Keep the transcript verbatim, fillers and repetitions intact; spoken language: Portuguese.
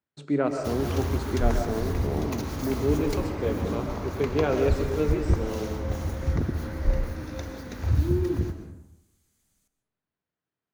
Conspiração, com conspiração, então mudou nesse aspecto, tá? Eu peguei ali essa transição.